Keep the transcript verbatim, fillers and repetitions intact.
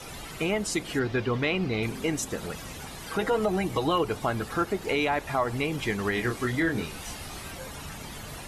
and secure the domain name instantly. Click on the link below to find the perfect A I-powered name generator for your needs.